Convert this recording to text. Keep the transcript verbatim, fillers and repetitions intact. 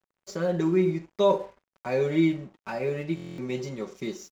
Suddenly the way you talk, I already I already imagine your face.